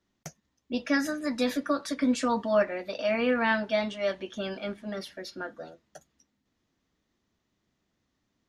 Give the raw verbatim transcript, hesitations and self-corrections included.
Because of the difficult-to-control border, the area around Gendria became infamous for smuggling.